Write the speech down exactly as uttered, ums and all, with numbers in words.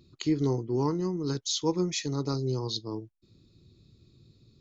Kiwnął dłonią, lecz słowem się nadal nie ozwał.